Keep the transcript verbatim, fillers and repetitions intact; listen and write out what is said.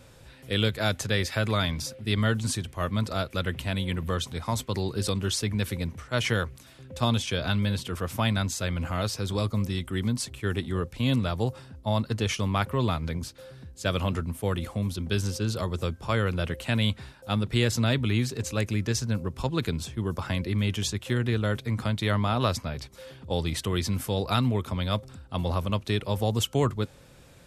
A look at today's headlines. The emergency department at Letterkenny University Hospital is under significant pressure. Taoiseach and Minister for Finance Simon Harris has welcomed the agreement secured at European level on additional macro landings. seven hundred forty homes and businesses are without power in Letterkenny, and the P S N I believes it's likely dissident Republicans who were behind a major security alert in County Armagh last night. All these stories in full and more coming up, and we'll have an update of all the sport with